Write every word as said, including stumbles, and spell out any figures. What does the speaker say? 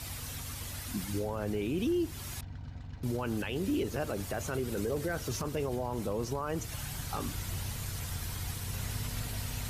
one eighty? one ninety? Is that like, that's not even the middle ground? So something along those lines. Um,